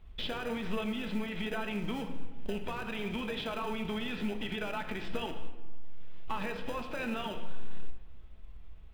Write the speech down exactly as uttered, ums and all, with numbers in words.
deixar o islamismo e virar hindu? Um padre hindu deixará o hinduísmo e virará cristão? A resposta é não.